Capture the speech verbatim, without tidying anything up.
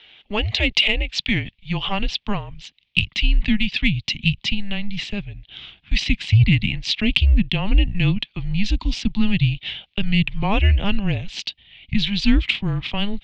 One Titanic spirit, Johannes Brahms, eighteen thirty-three to eighteen ninety-seven, who succeeded in striking the dominant note of musical sublimity amid modern unrest, is reserved for our final